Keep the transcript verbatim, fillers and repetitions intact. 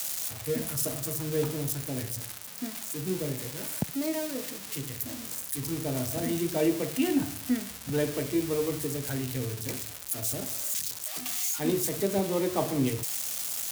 हे असं असं समजा इथून असं करायचं, इथून करायचं का नाही राहू देतो, ठीक आहे, इथून करा असं. ही जी काळी पट्टी आहे ना ब्लॅक पट्टी बरोबर त्याच्या खाली ठेवायचं असं आणि शक्यता दोरे कापून घ्यायचं.